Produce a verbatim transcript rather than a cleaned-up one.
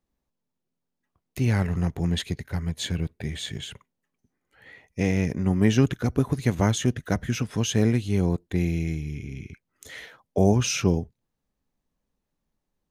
Τι άλλο να πούμε σχετικά με τις ερωτήσεις. Ε, νομίζω ότι κάπου έχω διαβάσει ότι κάποιος σοφός έλεγε ότι όσο